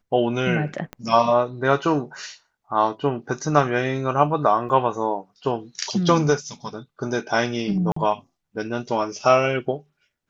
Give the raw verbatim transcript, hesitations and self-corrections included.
어, 오늘 맞아. 나 내가 좀 아, 좀 베트남 여행을 한 번도 안 가봐서 좀 음, 걱정됐었거든. 근데 다행히 음, 너가 몇 년 동안 살고